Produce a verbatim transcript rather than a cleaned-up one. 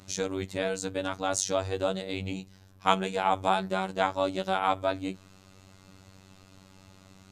شروع ترز به نقل از شاهدان عینی، حمله اول در دقایق اول یک